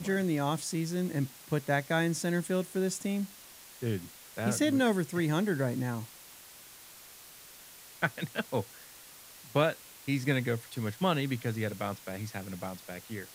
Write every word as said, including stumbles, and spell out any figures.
during the offseason and put that guy in center field for this team? Dude. He's hitting was... over three hundred right now. I know. But he's going to go for too much money because he had a bounce back. He's having a bounce back year.